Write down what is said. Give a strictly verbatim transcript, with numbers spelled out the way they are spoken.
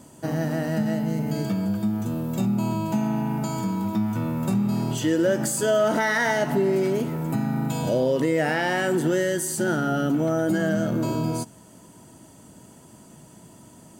She looks so happy, holding hands with someone else.